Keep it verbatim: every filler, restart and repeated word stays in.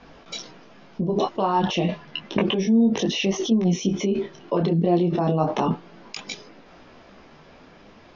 Bob pláče, protože mu před šesti měsíci odebrali varlata.